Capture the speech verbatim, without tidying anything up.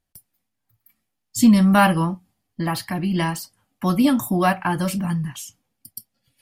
Sin embargo, las kabilas podían jugar a dos bandas.